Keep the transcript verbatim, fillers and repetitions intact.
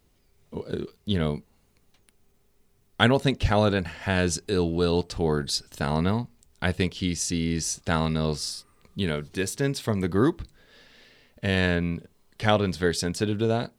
you know, I don't think Kaladin has ill will towards Thalonil. I think he sees Thalonil's, you know, distance from the group, and Kaladin's very sensitive to that.